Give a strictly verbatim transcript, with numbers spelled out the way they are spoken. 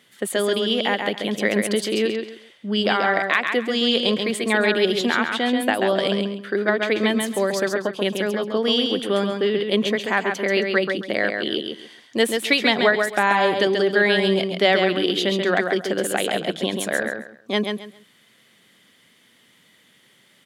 facility at the Cancer Institute, we are actively increasing our radiation options that will improve our treatments for cervical cancer locally, which will include intracavitary brachytherapy. This treatment works by delivering the radiation directly to the site of the cancer. And